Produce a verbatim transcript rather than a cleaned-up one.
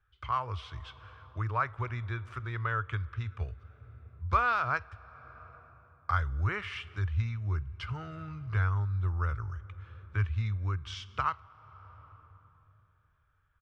policies. We like what he did for the American people. But I wish that he would tone down the rhetoric, that he would stop